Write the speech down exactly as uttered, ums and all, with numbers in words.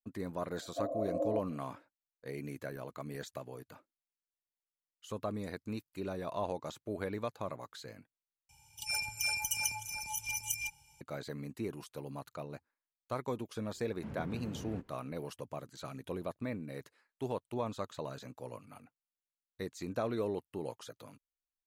Tien varressa sakujen kolonnaa, ei niitä jalkamies tavoita. Sotamiehet Nikkilä ja Ahokas puhelivat harvakseen. Aikaisemmin tiedustelumatkalle, tarkoituksena selvittää, mihin suuntaan neuvostopartisaanit olivat menneet tuhottuaan saksalaisen kolonnan. Etsintä oli ollut tulokseton.